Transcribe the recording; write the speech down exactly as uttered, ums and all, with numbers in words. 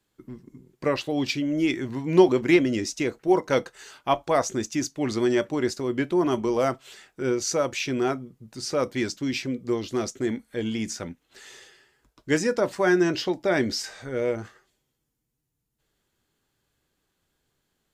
прошло очень много времени с тех пор, как опасность использования пористого бетона была сообщена соответствующим должностным лицам. Газета Financial Times